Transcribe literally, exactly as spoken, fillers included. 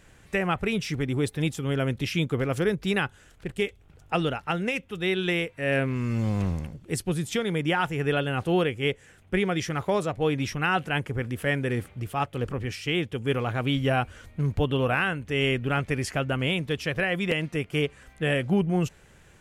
tema principe di questo inizio duemilaventicinque per la Fiorentina, perché allora, al netto delle ehm, esposizioni mediatiche dell'allenatore che prima dice una cosa, poi dice un'altra, anche per difendere di fatto le proprie scelte, ovvero la caviglia un po' dolorante durante il riscaldamento, eccetera, è evidente che eh, Gudmundsson